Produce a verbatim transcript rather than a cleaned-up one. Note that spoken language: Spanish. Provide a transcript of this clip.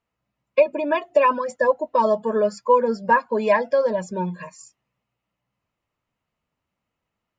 El primer tramo está ocupado por los coros bajo y alto de las monjas.